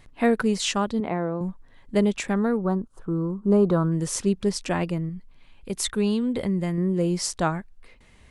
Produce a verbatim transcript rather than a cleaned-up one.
Heracles shot an arrow. Then a tremor went through Ladon, the sleepless dragon. It screamed and then lay stark.